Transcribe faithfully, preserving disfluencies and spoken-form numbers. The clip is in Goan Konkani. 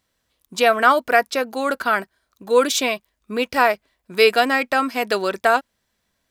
जेवणा उपरांतचें गोड खाण, गोडशें, मिठाय, वेेगन आयटम हें दवरता ?